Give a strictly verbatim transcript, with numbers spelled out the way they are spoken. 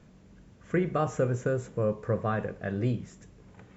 Free bus services were provided at least.